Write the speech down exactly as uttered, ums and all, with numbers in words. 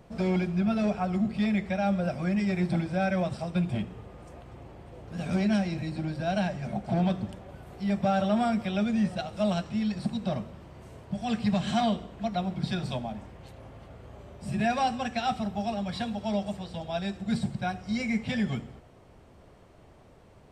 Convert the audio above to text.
dawladnimada waxa lagu keeni karaa madaxweyne iyo ra'iisul wasaare waad khaldanteen madaxweynaha iyo ra'iisul wasaaraha iyo xukuumaddu iyo baarlamaanka labadiisa aqal hadii la isku daro boqolkiiba hal ma dhamo bulshada Soomaaliyeed sideebaad marka afar boqol ama shan boqol oo qof oo Soomaaliyeed uga sugtaan iyaga kaligood